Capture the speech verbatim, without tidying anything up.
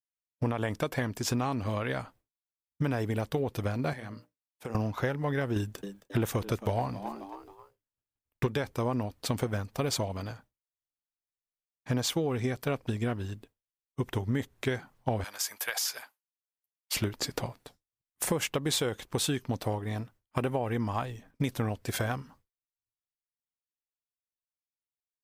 Hon har längtat hem till sina anhöriga, men ej velat återvända hem förrän hon själv var gravid eller fött ett barn. Då detta var något som förväntades av henne. Hennes svårigheter att bli gravid upptog mycket av hennes intresse. Slutcitat. Första besöket på psykmottagningen hade varit i maj nittonhundraåttiofem.